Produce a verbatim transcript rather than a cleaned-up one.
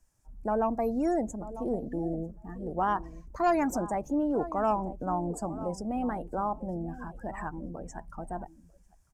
เราลองไปยื่นสมัครที่อื่นดูนะหรือว่าถ้าเรายังสนใจที่นี่อยู่ก็ลองลองส่งเรซูเม่มาอีกรอบนึงนะคะเผื่อทางบริษัทเขาจะแบบ